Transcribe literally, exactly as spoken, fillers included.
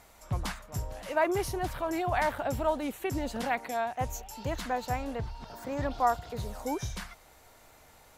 Wij missen het gewoon heel erg, vooral die fitnessrekken. Het dichtstbijzijnde Vlierenpark is in Goes.